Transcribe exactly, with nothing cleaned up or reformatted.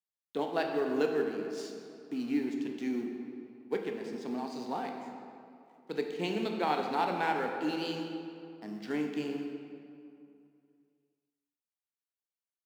Don't let your liberties be used to do wickedness in someone else's life. For the kingdom of God is not a matter of eating and drinking